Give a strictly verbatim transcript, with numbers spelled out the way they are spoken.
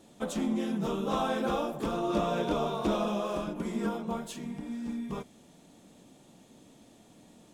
Marching in the light of God, light of God, we are marching.